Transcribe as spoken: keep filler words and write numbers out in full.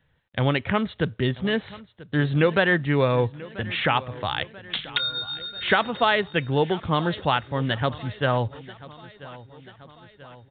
And when it comes to business, there's no better duo than Shopify. Shopify is the global commerce platform that helps you sell